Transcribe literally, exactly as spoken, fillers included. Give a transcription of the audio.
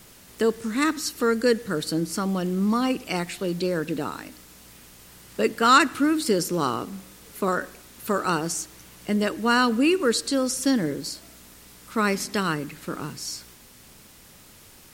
though perhaps for a good person, someone might actually dare to die. But God proves his love for, for us, and that while we were still sinners, Christ died for us.